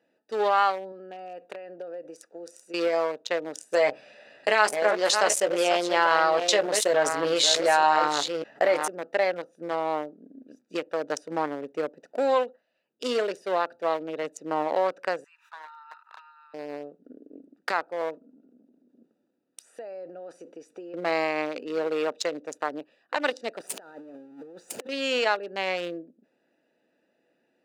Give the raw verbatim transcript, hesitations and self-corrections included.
aktualne trendove, diskusije, o čemu se raspravlja, šta se mijenja, o čemu se razmišlja. Recimo, trenutno je to da su monoliti opet cool, ili su aktualni, recimo, otkazi, kako se nositi s time, ili općenito stanje. Ajmo reći neko stanje u industriji, ali ne